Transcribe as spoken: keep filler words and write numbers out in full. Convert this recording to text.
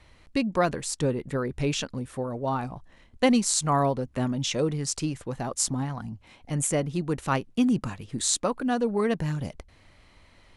Big Brother stood it very patiently for a while. Then he snarled at them and showed his teeth without smiling, and said he would fight anybody who spoke another word about it.